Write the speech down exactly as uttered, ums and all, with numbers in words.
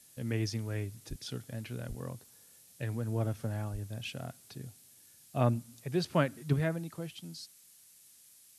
amazing way to sort of enter that world. And when what a finale of that shot, too. Um, at this point, do we have any questions?